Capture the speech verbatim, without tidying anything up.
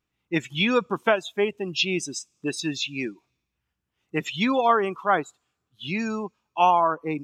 If you have professed faith in Jesus, this is you. If you are in Christ, you are a